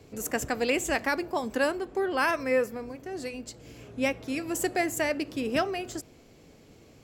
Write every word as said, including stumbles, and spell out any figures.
dos cascavelenses acaba encontrando por lá mesmo, é muita gente. E aqui você percebe que realmente